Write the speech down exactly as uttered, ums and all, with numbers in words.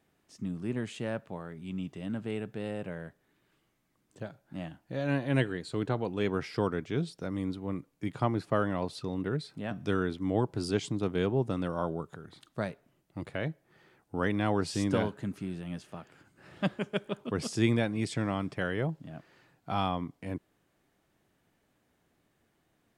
it's new leadership, or you need to innovate a bit, or yeah, yeah, and, and I agree. So we talk about labor shortages. That means when the economy is firing on all cylinders, yeah. there is more positions available than there are workers. Right. Okay. Right now we're seeing still that, confusing as fuck. We're seeing that in Eastern Ontario. Yeah. Um, and